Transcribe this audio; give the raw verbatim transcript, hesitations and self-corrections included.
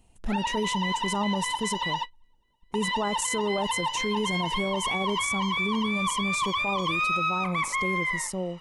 penetration which was almost physical. These black silhouettes of trees and of hills added some gloomy and sinister quality to the violent state of his soul.